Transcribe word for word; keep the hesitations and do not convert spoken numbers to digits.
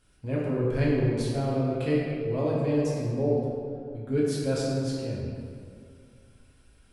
An emperor penguin was found on the Cape, well advanced in mold, a good specimen skin.